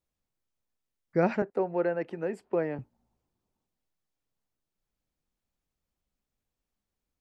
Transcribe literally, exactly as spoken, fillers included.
Cara, tô morando aqui na Espanha.